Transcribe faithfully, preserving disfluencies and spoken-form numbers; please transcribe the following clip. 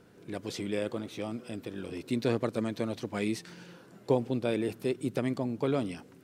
la posibilidad de conexión entre los distintos departamentos de nuestro país con Punta del Este y también con Colonia.